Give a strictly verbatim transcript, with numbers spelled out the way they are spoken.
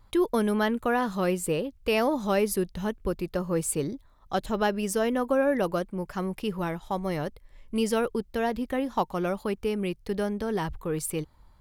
টো অনুমান কৰা হয় যে তেওঁ হয় যুদ্ধত পতিত হৈছিল অথবা বিজয়নগৰৰ লগত মুখামুখি হোৱাৰ সময়ত নিজৰ উত্তৰাধিকাৰীসকলৰ সৈতে মৃত্যুদণ্ড লাভ কৰিছিল।